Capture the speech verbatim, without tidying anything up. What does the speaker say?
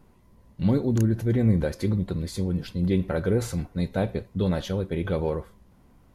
Мы удовлетворены достигнутым на сегодняшний день прогрессом на этапе до начала переговоров.